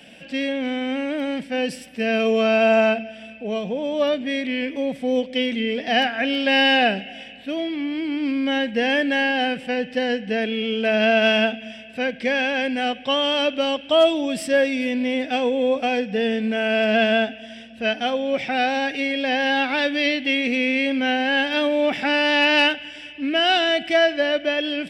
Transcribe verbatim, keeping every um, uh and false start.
فاستوى وهو بالأفق الأعلى ثم دنا فتدلى فكان قاب قوسين أو أدنى فأوحى إلى عبده ما أوحى ما كذب الفؤاد